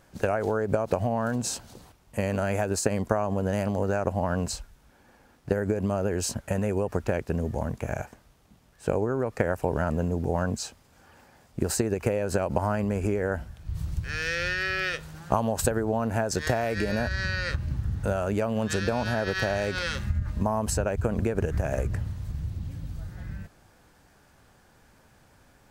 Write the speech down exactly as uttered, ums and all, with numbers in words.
that I worry about the horns, and I have the same problem with an animal without horns. They're good mothers, and they will protect the newborn calf. So we're real careful around the newborns. You'll see the calves out behind me here. Almost everyone has a tag in it. The uh, young ones that don't have a tag, Mom said I couldn't give it a tag.